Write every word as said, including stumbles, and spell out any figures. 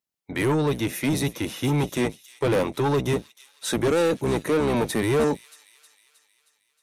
Биологи, физики, химики, палеонтологи, собирая уникальный материал,